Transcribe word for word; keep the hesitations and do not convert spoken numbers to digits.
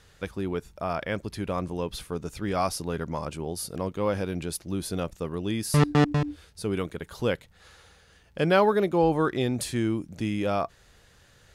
with uh, amplitude envelopes for the three oscillator modules, and I'll go ahead and just loosen up the release so we don't get a click. And now we're going to go over into the uh,